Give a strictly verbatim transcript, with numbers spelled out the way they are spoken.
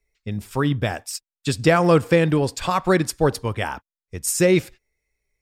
in free bets. Just download FanDuel's top-rated sportsbook app. It's safe,